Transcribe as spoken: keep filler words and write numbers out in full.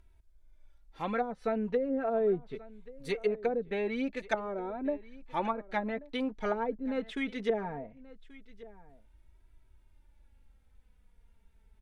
हमरा संदेह अछि जे एकर देरीक कारण हमर कनेक्टिंग फ्लाइट ने छूटि जाय।